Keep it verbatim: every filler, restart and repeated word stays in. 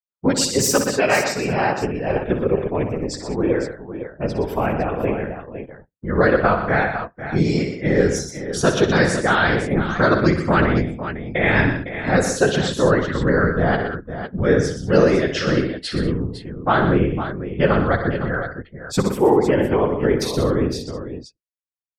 which is something that actually happened at a pivotal point in his career, as we'll find out later. You're right about that. He is such a nice guy, incredibly funny, and has such a storied career that was really a treat to finally get on record here. So before we get into all the great stories,